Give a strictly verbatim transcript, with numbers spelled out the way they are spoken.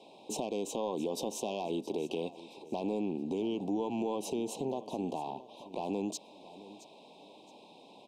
네 살에서 여섯 살 아이들에게 나는 늘 무엇 무엇을 생각한다 라는